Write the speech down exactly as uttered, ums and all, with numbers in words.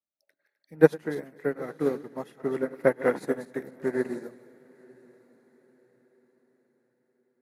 Industry and trade are two of the most prevalent factors in anti-imperialism.